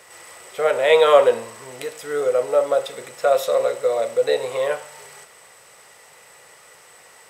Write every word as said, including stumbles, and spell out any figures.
trying to hang on and get through it. I'm not much of a guitar solo guy, but anyhow.